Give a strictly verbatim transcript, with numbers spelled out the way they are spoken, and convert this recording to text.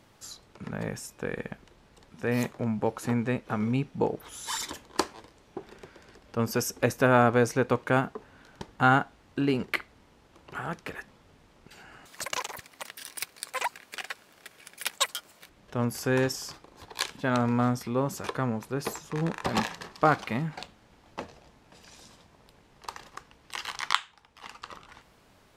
este de unboxing de Amiibos. Entonces esta vez le toca a Link. Ah, qué... Entonces ya nada más lo sacamos de su empaque.